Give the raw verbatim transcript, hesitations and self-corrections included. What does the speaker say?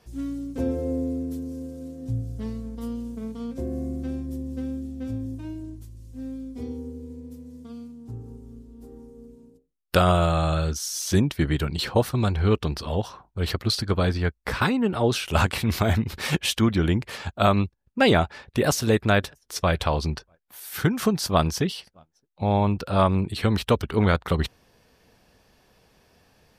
Da sind wir wieder und ich hoffe, man hört uns auch, weil ich habe lustigerweise hier keinen Ausschlag in meinem Studio-Link. Ähm, naja, die erste Late Night zwanzig fünfundzwanzig und ähm, ich höre mich doppelt. Irgendwer hat, glaube ich,